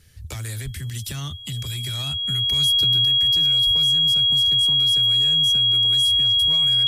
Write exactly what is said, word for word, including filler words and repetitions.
Par les Républicains, il briguera le poste de député de la troisième circonscription de Sévrienne, celle de Bressuire-Thouars. Les